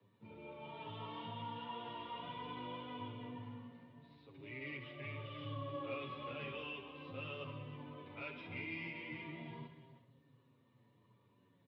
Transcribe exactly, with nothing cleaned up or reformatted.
Слышишь, раздается качи.